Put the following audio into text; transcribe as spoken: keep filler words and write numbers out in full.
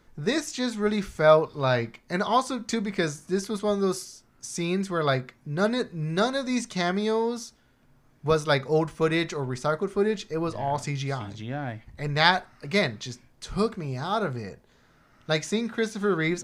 This just really felt like, and also too because this was one of those scenes where like none of none of these cameos was like old footage or recycled footage. It was yeah, all C G I. C G I. And that again just took me out of it. Like seeing Christopher Reeves,